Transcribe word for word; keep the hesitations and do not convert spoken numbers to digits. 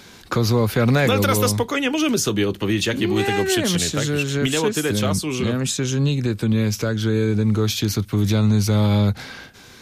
kozła ofiarnego. No ale teraz bo... na spokojnie możemy sobie odpowiedzieć, jakie nie, były tego przyczyny. Myślę, tak? że, że minęło wszyscy. tyle czasu, że... Ja myślę, że nigdy to nie jest tak, że jeden gość jest odpowiedzialny za